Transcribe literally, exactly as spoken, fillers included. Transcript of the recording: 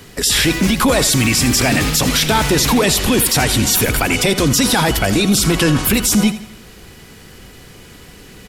Es schicken die Q S-Minis ins Rennen. Zum Start des Q S-Prüfzeichens für Qualität und Sicherheit bei Lebensmitteln flitzen die